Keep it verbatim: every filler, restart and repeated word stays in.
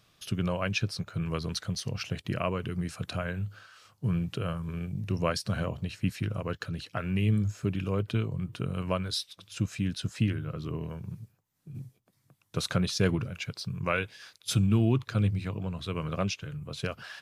du genau einschätzen können, weil sonst kannst du auch schlecht die Arbeit irgendwie verteilen. Und ähm, du weißt nachher auch nicht, wie viel Arbeit kann ich annehmen für die Leute und äh, wann ist zu viel zu viel. Also das kann ich sehr gut einschätzen, weil zur Not kann ich mich auch immer noch selber mit ranstellen, was ja